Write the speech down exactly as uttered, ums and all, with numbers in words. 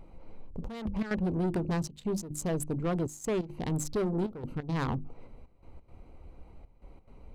The Planned Parenthood League of Massachusetts says the drug is safe and still legal for now.